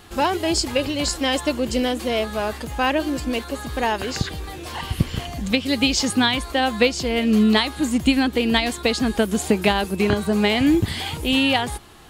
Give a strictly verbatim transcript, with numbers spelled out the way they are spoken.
Това беше две хиляди и шестнадесета година за Ева. Каква равносметка си правиш? две хиляди и шестнадесета беше най-позитивната и най-успешната до сега година за мен и аз